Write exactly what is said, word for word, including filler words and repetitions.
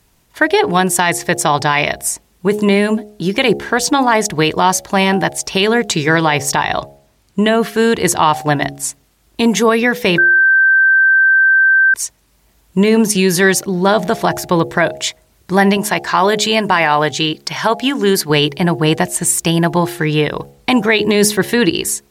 Forget one-size-fits-all diets. With Noom, you get a personalized weight loss plan that's tailored to your lifestyle. No food is off-limits. Enjoy your favorites. Noom's users love the flexible approach, blending psychology and biology to help you lose weight in a way that's sustainable for you. And great news for foodies.